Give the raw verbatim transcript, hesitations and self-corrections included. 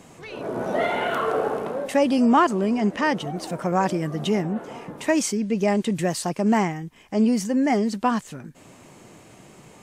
Trading modeling and pageants for karate and the gym, Tracy began to dress like a man and use the men's bathroom.